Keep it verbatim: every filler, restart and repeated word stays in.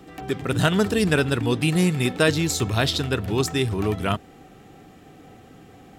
ਤੇ ਪ੍ਰਧਾਨ ਮੰਤਰੀ ਨਰਿੰਦਰ ਮੋਦੀ ਨੇ ਨੇਤਾਜੀ ਸੁਭਾਸ਼ ਚੰਦਰ ਬੋਸ ਦੇ ਹੋਲੋਗ੍ਰਾਮ